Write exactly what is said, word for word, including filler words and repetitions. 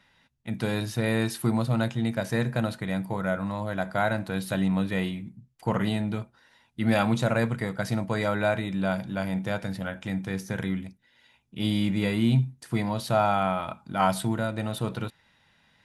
Entonces fuimos a una clínica cerca, nos querían cobrar un ojo de la cara, entonces salimos de ahí corriendo y me da mucha rabia porque yo casi no podía hablar y la, la gente de atención al cliente es terrible. Y de ahí fuimos a la Asura de nosotros